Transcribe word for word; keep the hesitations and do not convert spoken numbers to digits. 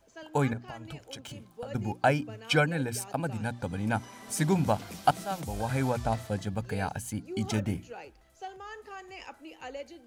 ꯑꯣꯏꯅ ꯄꯥꯡꯊꯣꯛꯆꯈꯤ ꯑꯗꯨꯕꯨ ꯑꯩ ꯖꯔꯅꯦꯂꯤꯁꯠ ꯑꯃꯗꯤ ꯅꯠꯇꯕꯅꯤꯅ ꯁꯤꯒꯨꯝꯕ ꯑꯁꯥꯡꯕ ꯋꯥꯍꯩ ꯋꯥꯇꯥ ꯐꯖꯕ ꯀꯌꯥ ꯑꯁꯤ ꯏꯖꯗꯦ꯫